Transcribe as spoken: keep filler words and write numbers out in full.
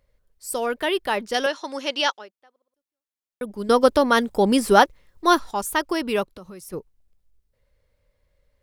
চৰকাৰী কাৰ্যালয়সমূহে দিয়া অত্যাৱশ্যকীয় সেৱাৰ গুণগত মান কমি যোৱাত মই সঁচাকৈয়ে বিৰক্ত হৈছোঁ।